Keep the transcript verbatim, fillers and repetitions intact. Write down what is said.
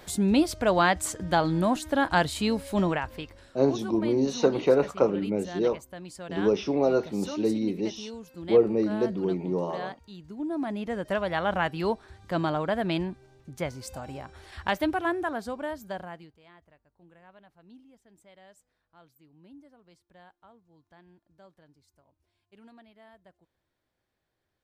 més preuats del nostre arxiu fonogràfic. أنزقومي سمكرف قبل المزيق دواشون على تمسليدش والميل دوين يوارا i d'una manera de treballar la ràdio que malauradament ja és història. Estem parlant de les obres de radioteatre que congregaven a famílies senceres els diumenges al vespre al voltant del transistor. Era una manera de...